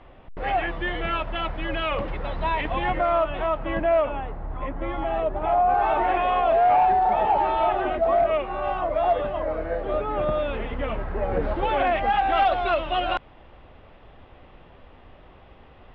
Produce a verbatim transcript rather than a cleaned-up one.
Into your mouth, out through your nose. Into your mouth, out through your nose. Into your mouth, out through your nose. There you go. Go ahead. Go, go.